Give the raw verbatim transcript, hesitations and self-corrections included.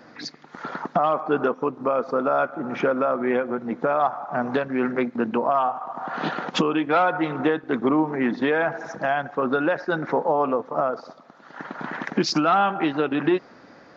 After the khutbah salat, inshallah, we have a nikah, and then we'll make the dua. So regarding that, the groom is here, and for the lesson for all of us, Islam is a religion